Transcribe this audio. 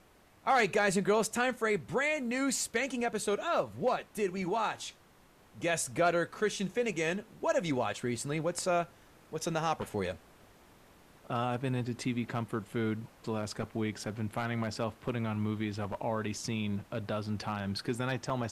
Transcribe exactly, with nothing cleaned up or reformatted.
All right, guys and girls, time for a brand new spanking episode of What Did We Watch? Guest gutter Christian Finnegan, what have you watched recently? What's uh, what's on the hopper for you? Uh, I've been into T V comfort food the last couple weeks. I've been finding myself putting on movies I've already seen a dozen times because then I tell myself